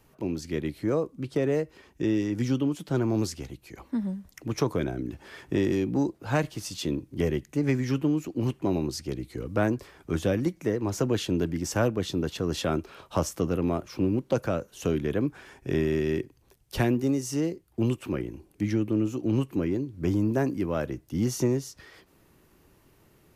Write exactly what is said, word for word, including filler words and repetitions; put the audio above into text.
yapmamız gerekiyor. Bir kere e, vücudumuzu tanımamız gerekiyor. Hı hı. Bu çok önemli. E, bu herkes için gerekli ve vücudumuzu unutmamamız gerekiyor. Ben özellikle masa başında, bilgisayar başında çalışan hastalarıma şunu mutlaka söylerim. E, kendinizi unutmayın. Vücudunuzu unutmayın. Beyinden ibaret değilsiniz.